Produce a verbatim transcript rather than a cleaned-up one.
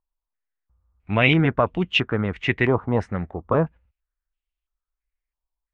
Моими попутчиками в четырехместном купе